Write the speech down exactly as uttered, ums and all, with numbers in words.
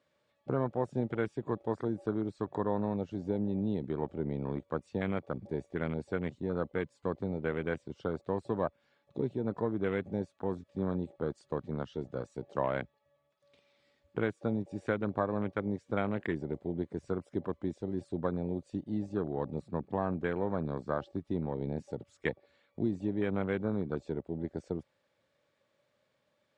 Prema posljednjem preseku, od posledica virusa korona u našoj zemlji nije bilo preminulih pacijenata. Testirano je sedam hiljada petsto devedeset šest osoba, od kojih je na kovid devetnaest pozitivanih petsto šezdeset tri. Predstavnici sedam parlamentarnih stranaka iz Republike Srpske potpisali su u Banja Luci izjavu, odnosno plan delovanja o zaštiti imovine Srpske. U izjavi je navedeno i da će Republika Srpska